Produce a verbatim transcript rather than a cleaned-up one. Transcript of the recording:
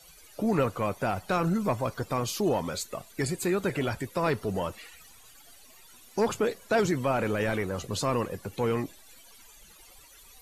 kuunnelkaa tää, tää on hyvä vaikka tää on Suomesta. Ja sit se jotenkin lähti taipumaan. Onks me täysin väärillä jäljillä, jos mä sanon, että toi on